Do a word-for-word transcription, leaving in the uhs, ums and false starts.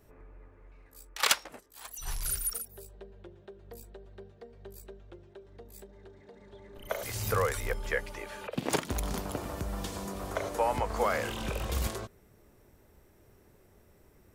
Destroy the objective. Bomb acquired.